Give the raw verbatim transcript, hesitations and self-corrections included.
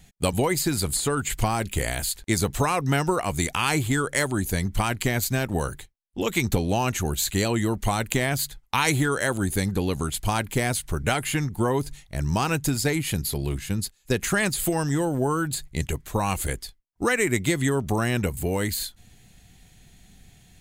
The Voices of Search podcast is a proud member of the I Hear Everything podcast network. Looking to launch or scale your podcast? I Hear Everything delivers podcast production, growth, and monetization solutions that transform your words into profit. Ready to give your brand a voice?